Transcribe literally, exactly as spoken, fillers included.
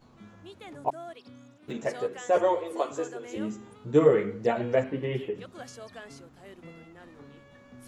detected several inconsistencies during their investigation.